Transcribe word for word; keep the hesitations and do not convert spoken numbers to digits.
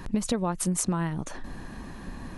Mister Watson smiled.